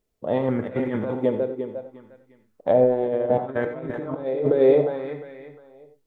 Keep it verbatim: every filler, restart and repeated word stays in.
ايه مترجم مترجم. آه، كل كده بقى ايه بقى ايه